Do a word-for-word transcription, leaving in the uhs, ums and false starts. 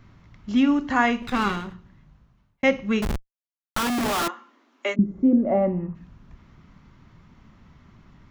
Liu Tai Ka, Hedwig Anwar, and Sim N.